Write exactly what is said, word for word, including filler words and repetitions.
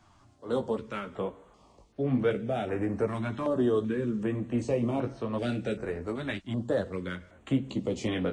Le ho portato un verbale di interrogatorio del ventisei marzo novantatré, dove lei interroga Chicchi Pacini Battisti.